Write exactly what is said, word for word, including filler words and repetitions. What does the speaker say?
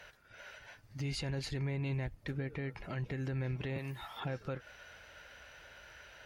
These channels remain inactivated until the membrane hyperplasia occurs.